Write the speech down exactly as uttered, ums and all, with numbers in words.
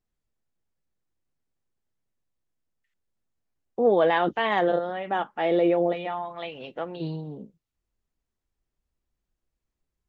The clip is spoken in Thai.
โอ้โหแล้วแต่เลยแบบไประยองระยองอะไรอย่างงี้ก็มี